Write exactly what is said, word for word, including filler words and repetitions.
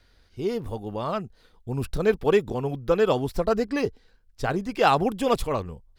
হে ভগবান, অনুষ্ঠানের পরে গণউদ্যানের অবস্থাটা দেখলে? চারিদিকে আবর্জনা ছড়ানো।